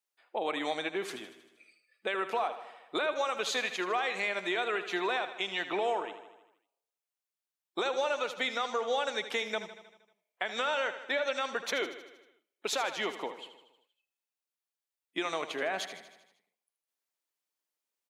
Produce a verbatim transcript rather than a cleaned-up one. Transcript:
Well, what do you want me to do for you? They replied, let one of us sit at your right hand and the other at your left in your glory. Let one of us be number one in the kingdom and another, the other number two. Besides you, of course. You don't know what you're asking.